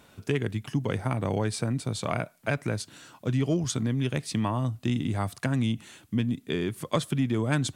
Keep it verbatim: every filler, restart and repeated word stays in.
dækker de klubber, I har derovre i Santos og Atlas, og de roser nemlig rigtig meget det, I har haft gang i, men øh, også fordi det jo er en